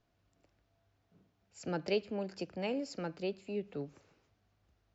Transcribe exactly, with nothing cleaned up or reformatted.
смотреть мультик нелли смотреть в ютуб